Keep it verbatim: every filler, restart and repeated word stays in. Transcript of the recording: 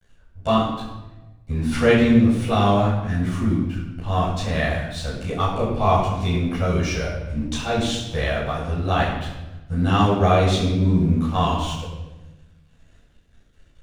But in threading the flower and fruit parterre, so the upper part of the enclosure, enticed there by the light the now rising moon cast